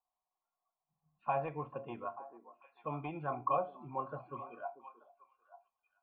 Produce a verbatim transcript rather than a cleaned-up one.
Fase gustativa: són vins amb cos i molta estructura.